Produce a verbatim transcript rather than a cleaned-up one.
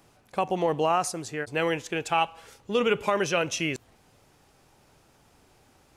Couple more blossoms here. Now we're just going to top a little bit of Parmesan cheese.